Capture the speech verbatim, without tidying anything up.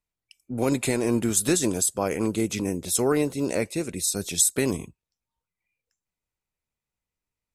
One can induce dizziness by engaging in disorienting activities such as spinning.